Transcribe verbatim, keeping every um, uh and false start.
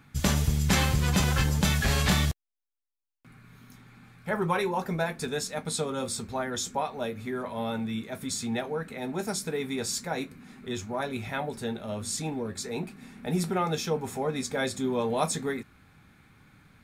Hey everybody, welcome back to this episode of Supplier Spotlight here on the F E C Network. And with us today via Skype is Riley Hamilton of SceneWorks Incorporated. And he's been on the show before. These guys do uh, lots of great